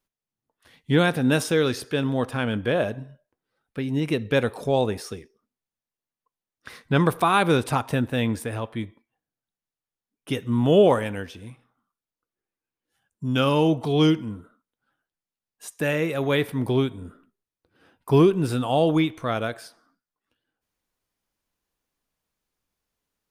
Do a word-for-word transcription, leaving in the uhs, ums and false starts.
You don't have to necessarily spend more time in bed, but you need to get better quality sleep. Number five of the top ten things that help you get more energy. No gluten. Stay away from gluten. Gluten is in all wheat products.